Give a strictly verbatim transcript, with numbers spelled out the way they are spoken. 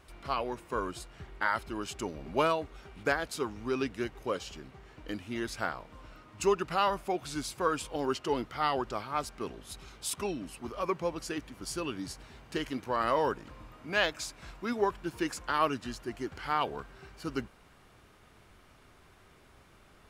power first after a storm? Well, that's a really good question, and here's how. Georgia Power focuses first on restoring power to hospitals, schools, with other public safety facilities taking priority. Next, we work to fix outages that get power so the